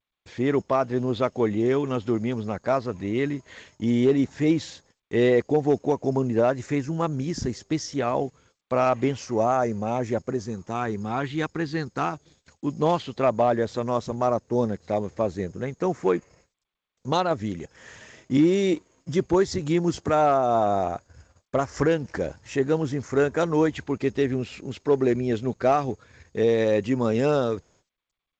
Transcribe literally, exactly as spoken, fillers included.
feira o padre nos acolheu, nós dormimos na casa dele e ele fez, é, convocou a comunidade, fez uma missa especial para abençoar a imagem, apresentar a imagem e apresentar o nosso trabalho, essa nossa maratona que estava fazendo, né? Então foi maravilha. E depois seguimos para para Franca. Chegamos em Franca à noite porque teve uns, uns probleminhas no carro é, de manhã.